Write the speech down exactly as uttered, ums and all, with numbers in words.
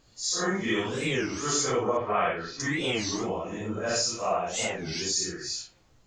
Springfield and Frisco Rough Riders beat Andrew one in the best of five championship series.